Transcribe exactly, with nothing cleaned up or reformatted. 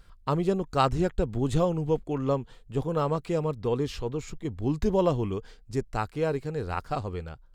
আমি যেন কাঁধে একটা বোঝা অনুভব করলাম যখন আমাকে আমার দলের সদস্যকে বলতে বলা হল যে তাকে আর এখানে রাখা হবে না।